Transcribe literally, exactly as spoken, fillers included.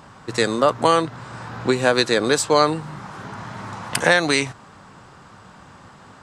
it in that one, we have it in this one, and we